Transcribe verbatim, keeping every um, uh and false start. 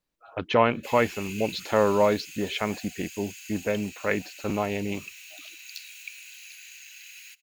A giant python once terrorized the Ashanti people, who then prayed to Nyeni.